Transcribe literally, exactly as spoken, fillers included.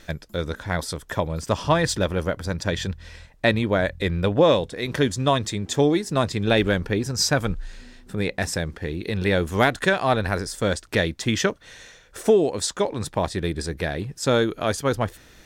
and of the House of Commons, the highest level of representation anywhere in the world. It includes nineteen Tories, nineteen Labour M Ps and seven from the S N P. In Leo Varadkar, Ireland has its first gay Taoiseach. Four of Scotland's party leaders are gay. So I suppose my